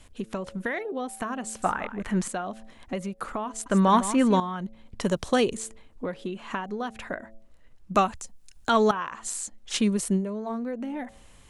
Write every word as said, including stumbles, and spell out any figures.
He felt very well satisfied with himself as he crossed the mossy lawn to the place where he had left her. But, alas, she was no longer there.